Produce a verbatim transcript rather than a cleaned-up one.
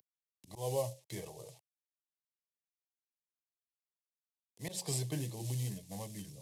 Глава первая. Мерзко запиликал будильник на мобильном.